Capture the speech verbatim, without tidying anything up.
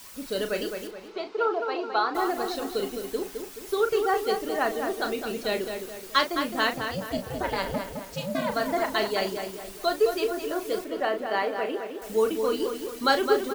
చొరబడి శత్రువులపై బాణాల వర్షం కురిపిస్తూ సూటిగా శత్రురాజును సమీపించాడు. అతని ధాటికి వందర అయ్యాయి. కొద్దిసేపట్లో శత్రురాజు గాయపడి ఓడిపోయి మరుగుజ్జు